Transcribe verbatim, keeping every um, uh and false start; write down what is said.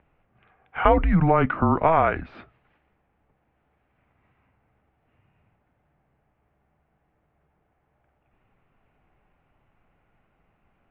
How do you like her eyes?